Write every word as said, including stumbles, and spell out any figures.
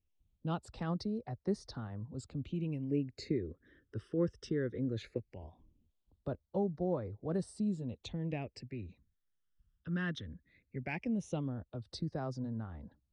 Notts County at this time was competing in League Two, the fourth tier of English football. But oh boy, what a season it turned out to be. Imagine, you're back in the summer of two thousand nine.